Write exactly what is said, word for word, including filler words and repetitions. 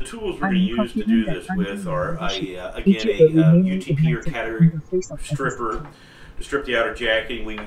The tools we're going to use to do this with are, a, uh, again, a uh, U T P or category stripper to strip the outer jacketing. We